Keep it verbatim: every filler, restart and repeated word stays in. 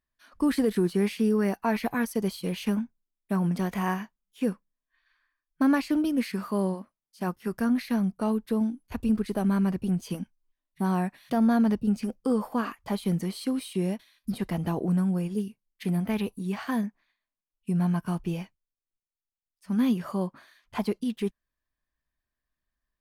故事的主角是一位二十二岁的学生，让我们叫他 Q。 妈妈生病的时候，小 Q 刚上高中，他并不知道妈妈的病情。然而当妈妈的病情恶化，他选择休学，你却感到无能为力，只能带着遗憾与妈妈告别。从那以后，他就一直